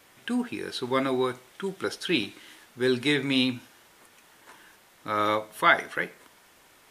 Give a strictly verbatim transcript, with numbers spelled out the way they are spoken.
two here. So one over two plus three will give me uh, five, right?